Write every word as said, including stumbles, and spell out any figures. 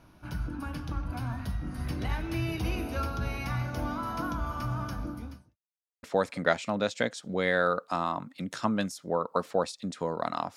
Fourth congressional districts where um, incumbents were, were forced into a runoff.